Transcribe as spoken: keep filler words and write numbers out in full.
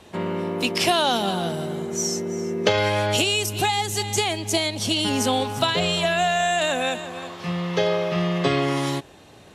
Because he's president and he's on fire.